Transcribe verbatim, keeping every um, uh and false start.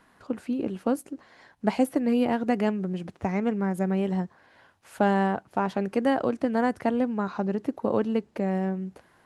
بدخل فيه الفصل بحس ان هي اخده جنب، مش بتتعامل مع زمايلها. ف... فعشان كده قلت ان انا اتكلم مع حضرتك واقولك